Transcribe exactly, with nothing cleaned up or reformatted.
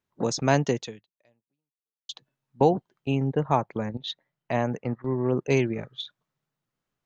was mandated and reinforced both in the heartlands and in rural areas.